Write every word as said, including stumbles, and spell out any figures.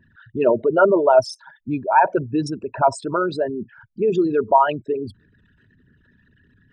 You know, but nonetheless, you I have to visit the customers, and usually they're buying things